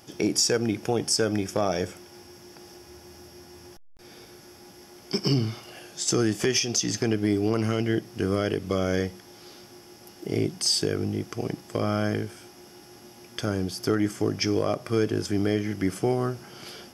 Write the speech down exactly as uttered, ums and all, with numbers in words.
eight seventy point seven five. So the efficiency is going to be one hundred divided by eight seventy point five times thirty-four joule output as we measured before.